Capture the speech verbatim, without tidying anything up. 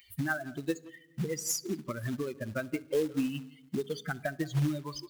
Nada, entonces ves, por ejemplo, el cantante Obi y otros cantantes nuevos